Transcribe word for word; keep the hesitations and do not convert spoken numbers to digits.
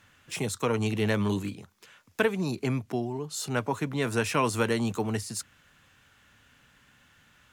skoro nikdy nemluví. První impuls nepochybně vzešel z vedení komunistické